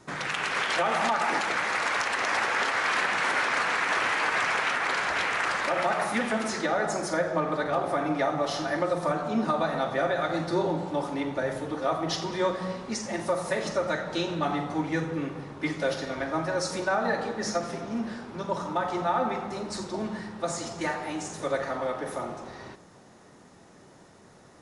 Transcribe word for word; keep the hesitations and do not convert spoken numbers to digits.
Yazmak. Tag vierundfünfzig Jahre zum zweiten Mal bei der Grabe. Vor einigen Jahren war es schon einmal der Fall. Inhaber einer Werbeagentur und noch nebenbei Fotograf mit Studio, ist ein Verfechter der genmanipulierten Bilddarstellung. Meine Damen und Herren, das finale Ergebnis hat für ihn nur noch marginal mit dem zu tun, was sich dereinst vor der Kamera befand.